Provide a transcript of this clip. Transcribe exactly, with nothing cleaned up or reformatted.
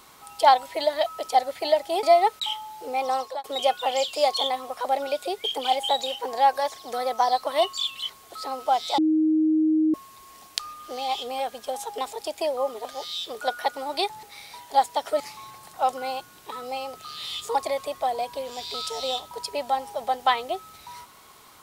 चार गो फिर चार गो फिर लड़की है जाएगा। मैं नौ क्लास में जब पढ़ रही थी, अचानक हमको खबर मिली थी कि तुम्हारी शादी पंद्रह अगस्त दो हज़ार बारह को है। उस हमको अच्छा मैं मैं अभी जो सपना सोची थी वो मेरा मतलब ख़त्म हो गया, रास्ता खुल। अब मैं हमें सोच रही थी पहले कि मैं टीचर या कुछ भी बन बन पाएंगे।